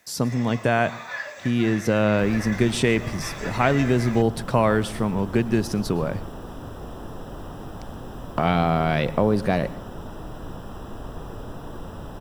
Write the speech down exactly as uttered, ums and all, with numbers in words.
something like that. He is uh, he's in good shape. He's highly visible to cars from a good distance away. I always got it.